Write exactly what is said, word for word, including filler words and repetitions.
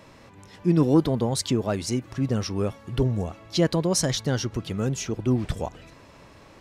Une redondance qui aura usé plus d'un joueur, dont moi, qui a tendance à acheter un jeu Pokémon sur deux ou trois.